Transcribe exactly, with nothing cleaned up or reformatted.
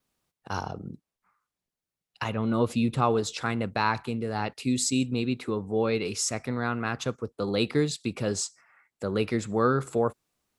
Um, I don't know if Utah was trying to back into that two seed, maybe to avoid a second round matchup with the Lakers, because the Lakers were four